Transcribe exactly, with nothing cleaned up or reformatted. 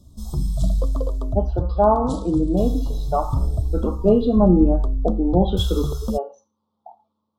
Het vertrouwen in de medische staf wordt op deze manier op een losse schroef gezet.